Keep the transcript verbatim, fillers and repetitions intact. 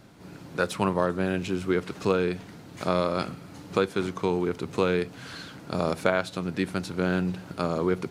That's one of our advantages. We have to play, uh, play physical. We have to play uh, fast on the defensive end. Uh, we have to